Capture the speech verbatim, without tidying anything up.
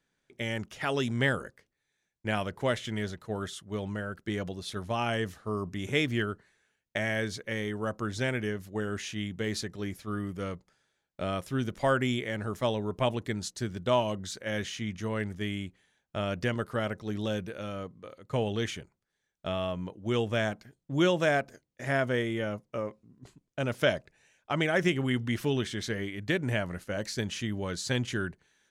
and Kelly Merrick. Now, the question is, of course, will Merrick be able to survive her behavior as a representative where she basically threw the uh, threw the party and her fellow Republicans to the dogs as she joined the uh, democratically led uh, coalition? Um, will that will that have a, uh, a an effect? I mean, I think it would be foolish to say it didn't have an effect since she was censured